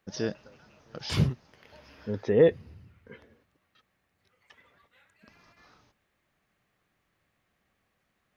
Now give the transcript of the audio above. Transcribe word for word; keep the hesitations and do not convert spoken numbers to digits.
That's it. Oh, shit. That's it.